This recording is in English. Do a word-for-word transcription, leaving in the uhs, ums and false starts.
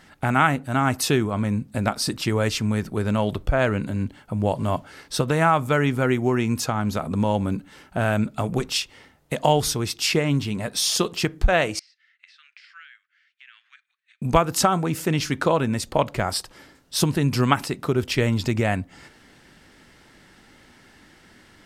And I and I too, I'm in, in that situation with, with an older parent and, and whatnot. So they are very, very worrying times at the moment, um, which it also is changing at such a pace. It's untrue. You know, by the time we finish recording this podcast, something dramatic could have changed again.